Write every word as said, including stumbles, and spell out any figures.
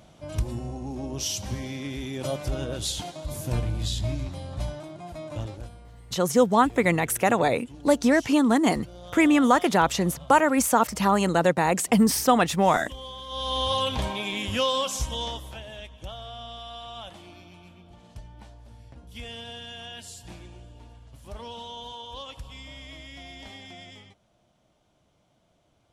Τους πειρατές Φερίζι. You'll want for your next getaway, like European linen, premium luggage options, buttery soft Italian leather bags, and so much more.